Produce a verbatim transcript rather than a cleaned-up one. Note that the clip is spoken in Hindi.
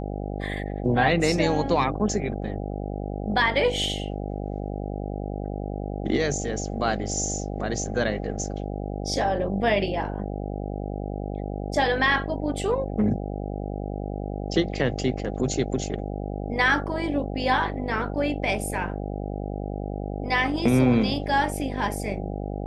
नहीं नहीं नहीं, वो तो आंखों से गिरते हैं। बारिश। यस यस, बारिश। बारिश इज द राइट आंसर। चलो बढ़िया। चलो मैं आपको पूछूं। ठीक है ठीक है, पूछिए पूछिए। ना कोई रुपया ना कोई पैसा, ना ही सोने का सिंहासन,